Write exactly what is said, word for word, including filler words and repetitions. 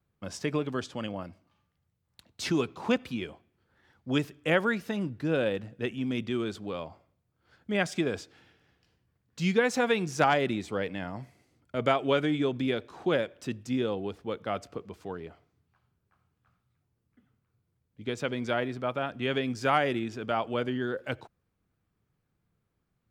Let's take a look at verse twenty-one. To equip you with everything good that you may do as well. Let me ask you this. Do you guys have anxieties right now about whether you'll be equipped to deal with what God's put before you? You guys have anxieties about that? Do you have anxieties about whether you're equipped